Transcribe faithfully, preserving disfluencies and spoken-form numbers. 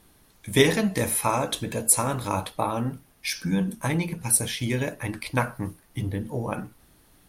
Während der Fahrt mit der Zahnradbahn spüren einige Passagiere ein Knacken in den Ohren.